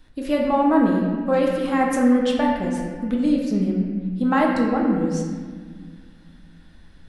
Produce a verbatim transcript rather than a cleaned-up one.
If he had more money, or if he had some rich backers who believed in him, he might do wonders.